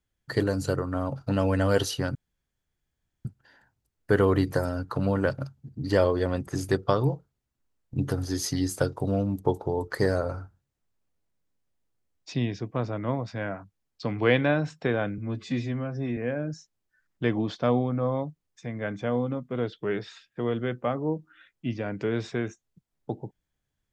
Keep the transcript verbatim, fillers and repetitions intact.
que lanzar una, una buena versión, pero ahorita como la ya obviamente es de pago, entonces sí está como un poco quedada. Sí, eso pasa, ¿no? O sea, son buenas, te dan muchísimas ideas, le gusta a uno, se engancha a uno, pero después se vuelve pago y ya entonces es poco